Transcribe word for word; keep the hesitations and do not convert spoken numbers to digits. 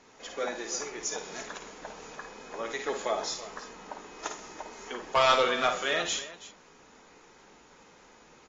quarenta e cinco, etcétera. Né? Agora o que, que eu faço? Eu paro ali na frente.